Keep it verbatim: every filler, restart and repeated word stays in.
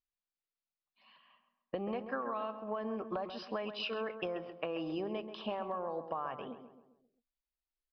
The Nicaraguan legislature is a unicameral body.